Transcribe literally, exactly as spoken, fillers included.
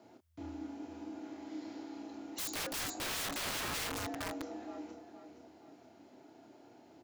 что